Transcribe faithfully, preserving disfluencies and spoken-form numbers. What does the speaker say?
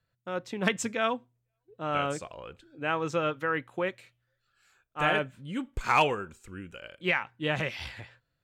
uh, two nights ago. Uh, That's solid. That was a uh, very quick. That uh, you powered through that. Yeah, yeah, yeah.